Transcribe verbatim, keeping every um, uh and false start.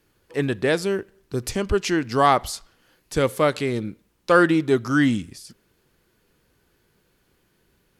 In the desert, the temperature drops to fucking thirty degrees.